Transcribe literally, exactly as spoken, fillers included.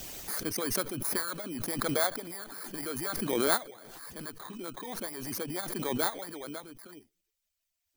So he sets a cherubim, you can't come back in here. And he goes, you have to go that way. And the, the cool thing is he said, you have to go that way to another tree.